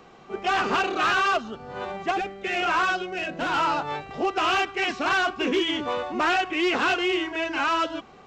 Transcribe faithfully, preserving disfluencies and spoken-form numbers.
का हर राज जग के राज में था, खुदा के साथ ही मैं भी हरी में नाज।